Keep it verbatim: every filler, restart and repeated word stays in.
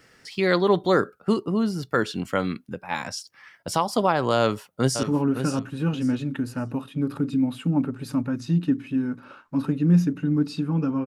hear a little blurb. Who who's this person from the past? That's also why I love this is, Pouvoir le this faire à is- plusieurs, j'imagine que ça apporte une autre dimension un peu plus sympathique. Et puis, euh, entre guillemets, c'est plus motivant d'avoir